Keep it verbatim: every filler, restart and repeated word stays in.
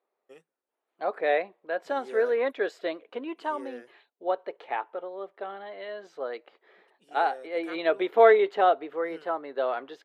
Okay, that sounds yeah. really interesting. Can you tell yeah. me what the capital of Ghana is? Like, yeah, uh, you know, before you tell before you tell me though, I'm just